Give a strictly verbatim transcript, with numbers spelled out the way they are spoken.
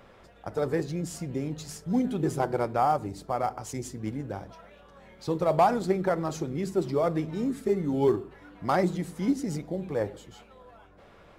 através de incidentes muito desagradáveis para a sensibilidade. São trabalhos reencarnacionistas de ordem inferior, mais difíceis e complexos.